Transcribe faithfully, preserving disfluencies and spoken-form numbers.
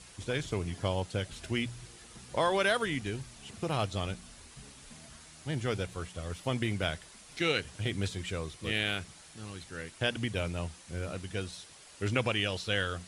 So when you call, text, tweet, or whatever you do, just put odds on it. I enjoyed that first hour. It's fun being back. Good. I hate missing shows. But yeah, not always great. Had to be done, though, uh, because there's nobody else there.